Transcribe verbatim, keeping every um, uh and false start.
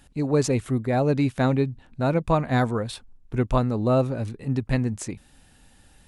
It was a frugality founded not upon avarice, but upon the love of independency.